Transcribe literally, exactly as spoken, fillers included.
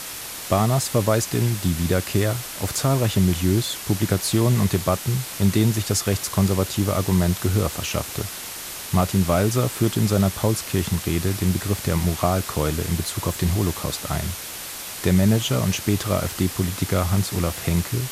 Barnas verweist in Die Wiederkehr auf zahlreiche Milieus, Publikationen und Debatten, in denen sich das rechtskonservative Argument Gehör verschaffte. Martin Walser führte in seiner Paulskirchenrede den Begriff der Moralkeule in Bezug auf den Holocaust ein. Der Manager und spätere AfD-Politiker Hans-Olaf Henkel